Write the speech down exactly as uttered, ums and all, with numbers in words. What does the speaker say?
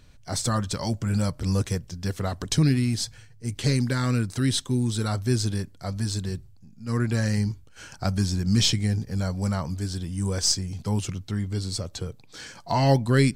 I started to open it up and look at the different opportunities. It came down to the three schools that I visited. I visited Notre Dame, I visited Michigan, and I went out and visited U S C. Those were the three visits I took. All great